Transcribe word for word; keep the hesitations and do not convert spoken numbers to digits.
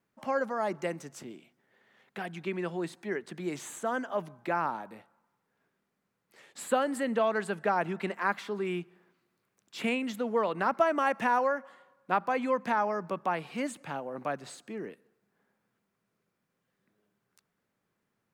part of our identity. God, you gave me the Holy Spirit to be a son of God. Sons and daughters of God who can actually change the world, not by my power, not by your power, but by his power and by the Spirit.